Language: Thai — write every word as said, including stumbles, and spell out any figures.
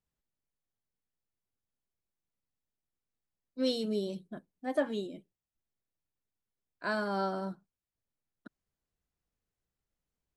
มีมีน่าจะมีเอ่อ